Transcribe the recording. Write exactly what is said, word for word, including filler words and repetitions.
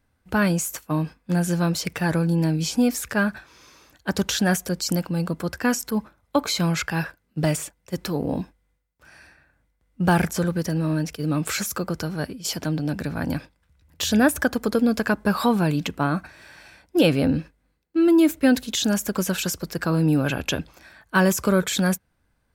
Państwo. Nazywam się Karolina Wiśniewska, a to trzynasty odcinek mojego podcastu o książkach bez tytułu. Bardzo lubię ten moment, kiedy mam wszystko gotowe i siadam do nagrywania. Trzynastka to podobno taka pechowa liczba. Nie wiem, mnie w piątki trzynastego zawsze spotykały miłe rzeczy, ale skoro trzynastka